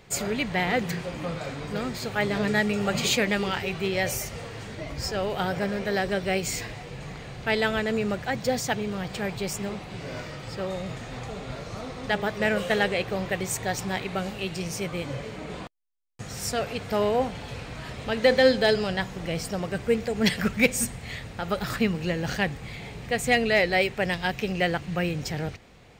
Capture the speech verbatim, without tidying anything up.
It's really bad, no? So kailangan naming mag-share ng mga ideas. So uh, ganun talaga guys. Kailangan namin mag-adjust sa aming mga charges, no? So dapat meron talaga ikong ka-discuss na ibang agency din. So ito, magdadaldal muna ako guys, no? Magkakwento muna ako guys habang ako yung maglalakad. Kasi ang layo pa ng aking lalakbayin, charot.